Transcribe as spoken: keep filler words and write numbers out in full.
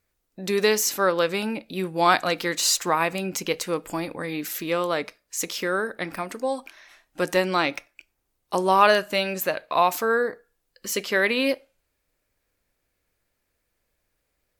do this for a living, you want, like, you're striving to get to a point where you feel, like, secure and comfortable. But then, like, a lot of the things that offer security